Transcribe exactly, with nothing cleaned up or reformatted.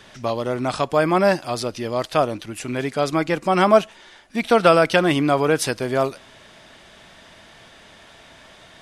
Բավարար նախապայման է ազատ եւ արդար ընտրությունների կազմակերպման համար Վիկտոր Դալակյանը հիմնավորեց հետեւյալ